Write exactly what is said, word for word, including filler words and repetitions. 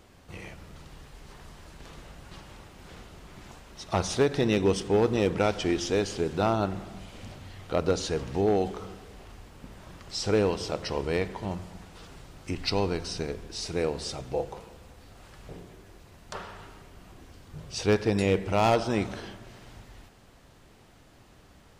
A sretan je, Gospodnje, braćo i sestre, dan kada se Bog sreo sa čovekom i čovek se sreo sa Bogom. Sretan je praznik